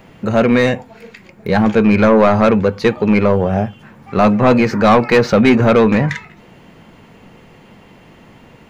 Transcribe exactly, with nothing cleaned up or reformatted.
घर में यहाँ पे मिला हुआ है, हर बच्चे को मिला हुआ है। लगभग इस गांव के सभी घरों में